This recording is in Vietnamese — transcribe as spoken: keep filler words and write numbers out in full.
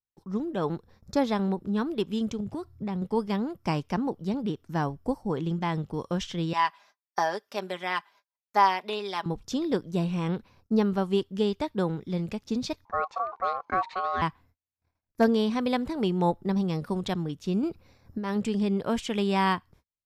rúng động cho rằng một nhóm điệp viên Trung Quốc đang cố gắng cài cắm một gián điệp vào Quốc hội Liên bang của Australia ở Canberra, và đây là một chiến lược dài hạn nhằm vào việc gây tác động lên các chính sách của Australia. Vào ngày hai mươi lăm tháng mười một năm hai nghìn không trăm mười chín, mạng truyền hình Australia